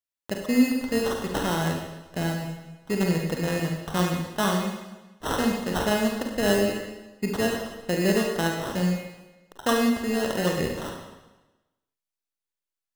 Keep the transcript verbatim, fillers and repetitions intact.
The Queen first retired, then, dealing with the known as common sun, sent the son of the fairy to just a little absent, son to your eldest.